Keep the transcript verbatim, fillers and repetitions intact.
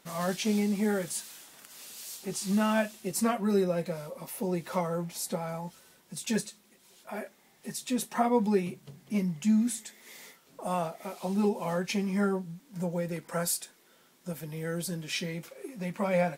arching in here. It's it's not it's not really like a, a fully carved style. It's just I, it's just probably induced uh, a, a little arch in here the way they pressed the veneers into shape. They probably had a